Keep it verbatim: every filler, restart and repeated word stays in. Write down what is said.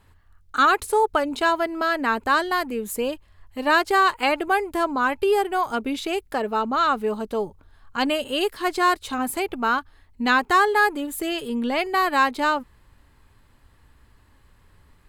આઠસો પંચાવનમાં નાતાલના દિવસે રાજા Edmund the માર્ટિયરનો અભિષેક કરવામાં આવ્યો હતો અને એક હજાર છાસઠમાં નાતાલના દિવસે ઇંગ્લેન્ડના રાજા